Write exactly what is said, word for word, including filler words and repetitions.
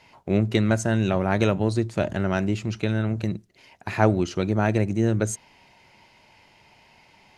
وممكن مثلا لو العجلة باظت فانا ما عنديش مشكلة ان انا ممكن احوش واجيب عجلة جديدة، بس